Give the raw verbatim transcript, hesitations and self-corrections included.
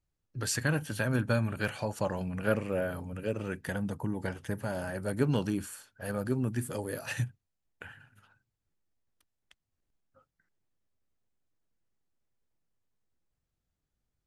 بس كانت تتعمل بقى من غير حفر ومن غير ومن غير الكلام ده كله، كانت هتبقى هيبقى جيب نضيف، هيبقى جيب نضيف قوي يعني.